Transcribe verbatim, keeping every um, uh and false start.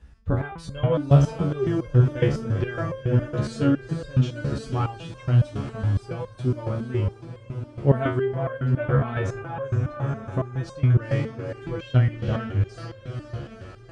Perhaps no one less familiar with her face than Darrow could have discerned suspicion of the smile she transferred from himself to Owen Lee, or have remarked that her eyes had turned from misty gray to a shiny darkness.